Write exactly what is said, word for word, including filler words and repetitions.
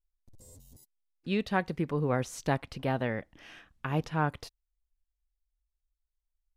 You talk to people who are stuck together. I talked